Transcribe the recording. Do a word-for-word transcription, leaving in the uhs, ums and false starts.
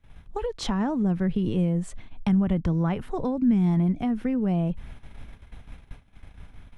What a child lover he is, and what a delightful old man in every way.